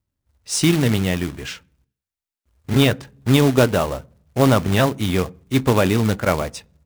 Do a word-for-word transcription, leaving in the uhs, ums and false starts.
Сильно меня любишь? Нет, не угадала. Он обнял ее и повалил на кровать.